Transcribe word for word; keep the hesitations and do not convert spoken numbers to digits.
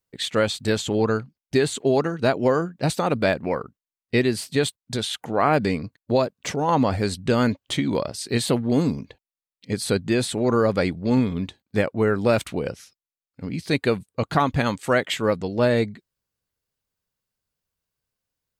stress disorder. Disorder, that word, that's not a bad word. It is just describing what trauma has done to us. It's a wound. It's a disorder of a wound that we're left with. When you think of a compound fracture of the leg,